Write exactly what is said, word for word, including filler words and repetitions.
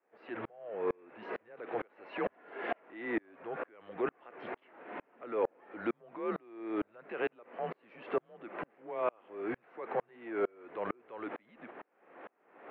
essentiellement euh, destiné à la conversation et euh, donc un mongol pratique. Alors, le mongol, euh, l'intérêt de l'apprendre, c'est justement de pouvoir, euh, une fois qu'on est euh, dans, le, dans le pays, de